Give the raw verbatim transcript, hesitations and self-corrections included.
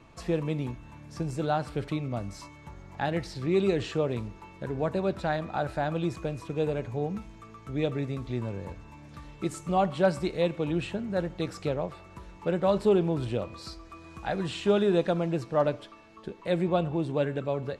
Sphere Mini since the last fifteen months, and it's really assuring that whatever time our family spends together at home, we are breathing cleaner air. It's not just the air pollution that it takes care of, but it also removes germs. I will surely recommend this product to everyone who is worried about the